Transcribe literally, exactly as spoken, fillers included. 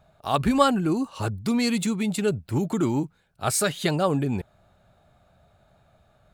అభిమానులు హద్దుమీరి చూపించిన దూకుడు అసహ్యంగా ఉండింది.